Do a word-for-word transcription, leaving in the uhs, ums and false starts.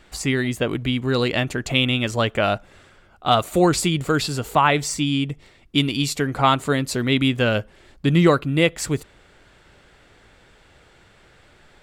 series that would be really entertaining as like a, a four seed versus a five seed in the Eastern Conference, or maybe the, the New York Knicks with